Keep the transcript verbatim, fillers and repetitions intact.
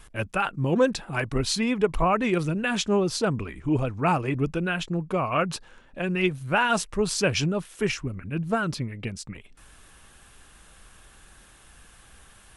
At that moment I perceived a party of the National Assembly who had rallied with the National Guards, and a vast procession of fishwomen advancing against me.